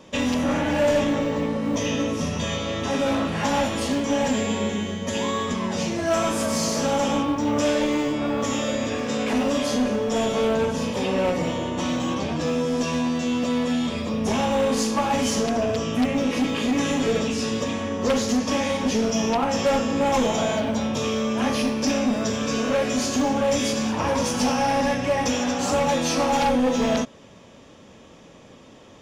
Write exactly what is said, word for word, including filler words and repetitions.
Wind up nowhere, I should do it, race to race. I was tired again, so I tried again.